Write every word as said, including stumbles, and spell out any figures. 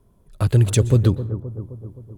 అతనికి చెప్పొద్దు.